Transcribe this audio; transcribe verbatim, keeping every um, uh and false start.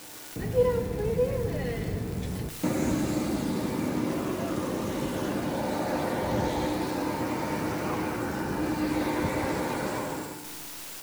Look at how pretty it is.